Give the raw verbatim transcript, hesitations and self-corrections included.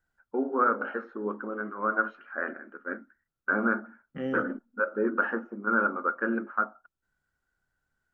هو باحس هو كمان إن هو نفس الحالة، أنت فاهم؟ أنا ب إمم. بقيت باحس إن أنا لمّا باكلّم حد